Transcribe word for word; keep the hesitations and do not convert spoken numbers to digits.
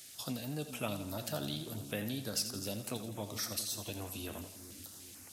Wochenende planen Natalie und Benny, das gesamte Obergeschoss zu renovieren.